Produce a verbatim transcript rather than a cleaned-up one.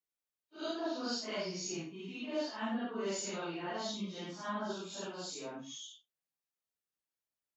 Totes les tesis científiques han de poder ser validades mitjançant les observacions.